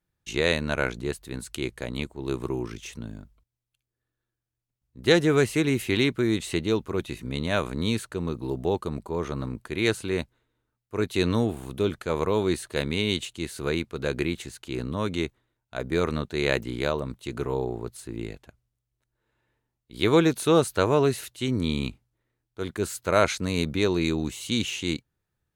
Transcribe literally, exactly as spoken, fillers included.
езжая на рождественские каникулы в Ружичную. Дядя Василий Филиппович сидел против меня в низком и глубоком кожаном кресле, протянув вдоль ковровой скамеечки свои подагрические ноги, обернутые одеялом тигрового цвета. Его лицо оставалось в тени, только страшные белые усищи